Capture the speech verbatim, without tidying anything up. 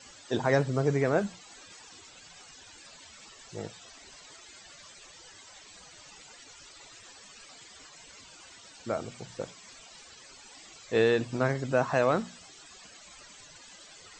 الحاجة اللي في دماغك دي جماد؟ ماشي. لا مش مفترس. اللي في دماغك ده حيوان؟